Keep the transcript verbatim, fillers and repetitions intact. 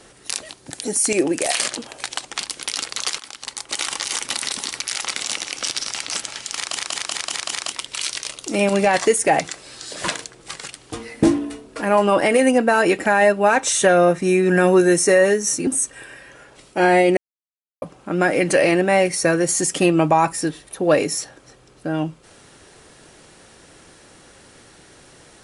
Let's see what we get. And we got this guy. I don't know anything about Yokai Watch, so if you know who this is, I know. I'm not into anime, so this just came in a box of toys. So